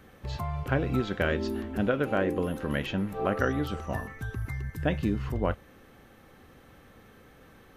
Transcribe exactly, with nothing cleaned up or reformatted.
pilot user guides, and other valuable information like our user forum. Thank you for watching.